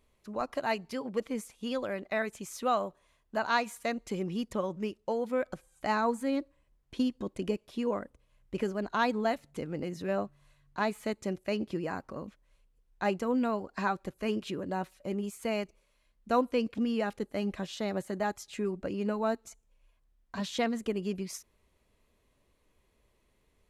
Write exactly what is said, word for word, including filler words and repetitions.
what could I do with this healer in Eretz Yisrael that I sent to him? He told me over a thousand people to get cured. Because when I left him in Israel, I said to him, thank you, Yaakov. I don't know how to thank you enough. And he said, don't thank me, you have to thank Hashem. I said, that's true. But you know what? Hashem is going to give you